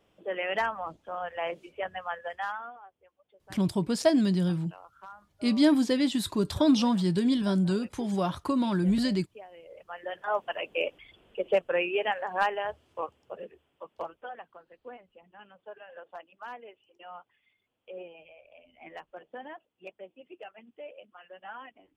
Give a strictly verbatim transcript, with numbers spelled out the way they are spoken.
L'Anthropocène, me direz-vous? Eh bien, vous avez jusqu'au trente janvier deux mille vingt-deux pour voir comment le musée des... por todas las consecuencias, ¿no? No solo en los animales, sino eh, en las personas y específicamente en Maldonado, en el